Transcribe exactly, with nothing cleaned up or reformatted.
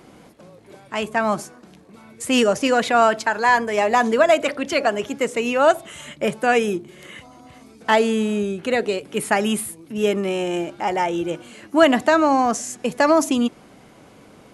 Ahí estamos. Sigo, sigo yo charlando y hablando. Igual ahí te escuché cuando dijiste seguí vos. Estoy ahí, creo que, que salís bien eh, al aire. Bueno, estamos, estamos in